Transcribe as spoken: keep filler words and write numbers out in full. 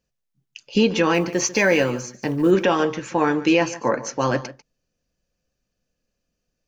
He joined the Stereos and moved on to form the Escorts while at